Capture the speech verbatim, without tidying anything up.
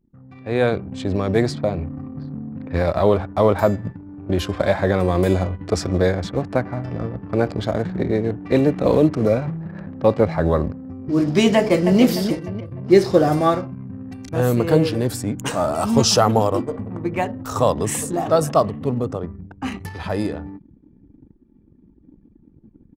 هي she's my biggest fan. هي أول أول حد بيشوف أي حاجة أنا بعملها ويتصل بيا شُفتك على قناة مش عارف إيه، إيه اللي أنت قُلته ده؟ تقعد تضحك برضه. والبيضة كان نفسه يدخل عمارة. آه ما كانش نفسي أخش عمارة بجد خالص. كنت عايز أطلع دكتور بيطري الحقيقة.